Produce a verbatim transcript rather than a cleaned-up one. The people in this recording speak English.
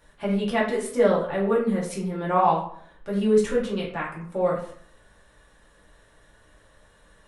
Had he kept it still, I wouldn't have seen him at all, but he was twitching it back and forth.